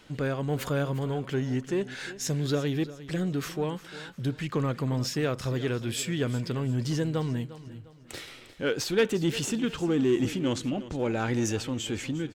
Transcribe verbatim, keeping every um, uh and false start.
Mon père, mon frère, mon oncle y étaient. Ça nous arrivait plein de fois depuis qu'on a commencé à travailler là-dessus, il y a maintenant une dizaine d'années. Euh, cela a été difficile de trouver les, les financements pour la réalisation de ce film.